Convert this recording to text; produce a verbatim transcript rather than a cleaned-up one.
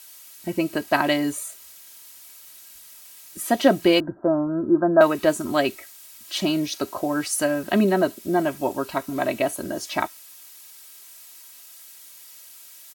I think that that is such a big thing, even though it doesn't like change the course of, I mean, none of, none of what we're talking about, I guess, in this chapter